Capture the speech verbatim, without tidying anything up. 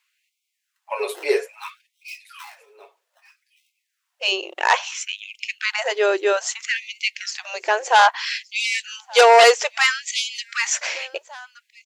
Con los pies, ¿no? No. Sí, ay, sí, qué pereza. Yo, yo sinceramente que estoy muy cansada. Yo estoy pensando, pues,